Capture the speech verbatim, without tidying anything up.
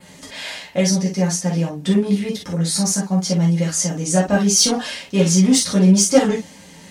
Elles ont été installées en deux mille huit pour le cent cinquantième anniversaire des apparitions et elles illustrent les mystères lumineux.